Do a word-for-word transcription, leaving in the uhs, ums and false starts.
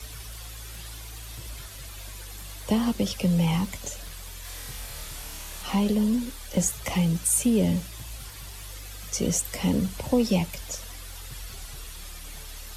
Da habe ich gemerkt, Heilung ist kein Ziel, sie ist kein Projekt.